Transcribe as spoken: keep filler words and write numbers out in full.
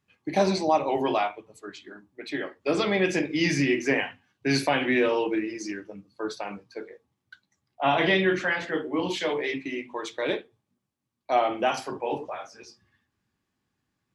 because there's a lot of overlap with the first year material. Doesn't mean it's an easy exam. They just find it to be a little bit easier than the first time they took it. Uh, again, your transcript will show A P course credit. Um, that's for both classes.